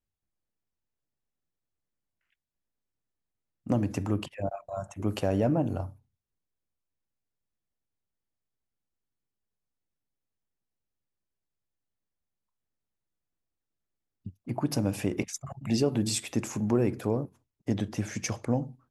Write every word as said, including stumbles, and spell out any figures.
Non, mais t'es bloqué à, t'es bloqué à Yamal, là. Écoute, ça m'a fait extrêmement plaisir de discuter de football avec toi et de tes futurs plans.